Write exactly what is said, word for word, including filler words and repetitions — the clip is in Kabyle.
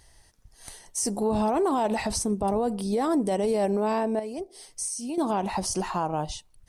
Seg Wehran ɣer lḥebs n Berwagiya anda ara yernu ɛamayen, syin ɣer lḥebs n Lḥaṛṛac.